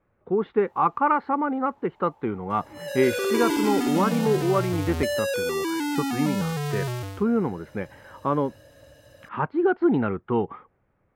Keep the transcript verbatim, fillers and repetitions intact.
こうしてあからさまになってきたっていうのが、えー、しちがつの終わりの終わりに出てきたっていうのも一つ意味があって、というのもですね、あのはちがつになると